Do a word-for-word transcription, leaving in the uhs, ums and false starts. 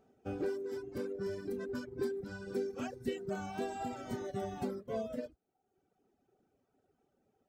marchitadas por el